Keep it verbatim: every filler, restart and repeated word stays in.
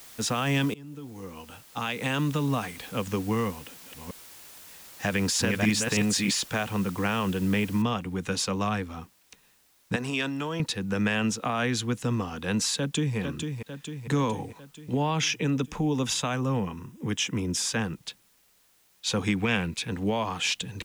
As I am in the world, I am the light of the world. Having said these things, he spat on the ground and made mud with the saliva. Then he anointed the man's eyes with the mud and said to him, Go, wash in the pool of Siloam, which means sent. So he went and washed and